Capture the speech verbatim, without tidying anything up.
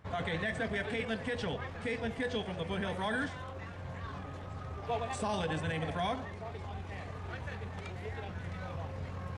Okay, next up we have Caitlin Kitchell. Caitlin Kitchell from the Foothill Froggers. Solid is the name of the frog.